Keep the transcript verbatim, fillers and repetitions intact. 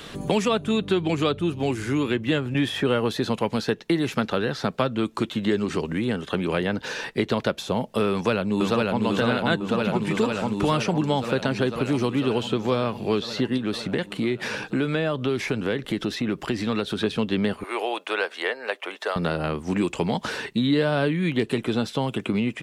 Bonjour à toutes, bonjour à tous, bonjour et bienvenue sur R E C cent trois point sept et les chemins de traverse. Un pas de quotidienne aujourd'hui, notre ami Brian étant absent. Euh, voilà, nous euh, allons prendre l'antenne un tout petit peu plus tôt pour un chamboulement en fait. Hein, j'avais prévu aujourd'hui de recevoir euh, Cyril Le Sibert, qui est le maire de Schönweld, qui est aussi le président de l'association des maires ruraux de la Vienne. L'actualité en a voulu autrement. Il y a eu, il y a quelques instants, quelques minutes,